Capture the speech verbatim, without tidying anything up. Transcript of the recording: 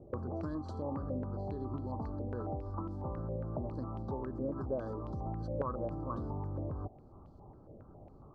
or to transform it into the city He wants it to be. And I think what we're doing today is part of that plan.